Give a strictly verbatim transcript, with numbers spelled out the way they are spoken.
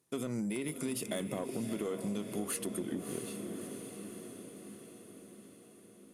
waren lediglich ein paar unbedeutende Bruchstücke übrig.